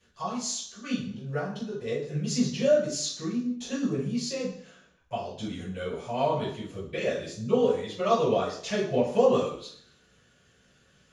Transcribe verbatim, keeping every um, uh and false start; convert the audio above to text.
I screamed and ran to the bed, and Missus Jervis screamed too, and he said, "I'll do you no harm if you forbear this noise, but otherwise take what follows."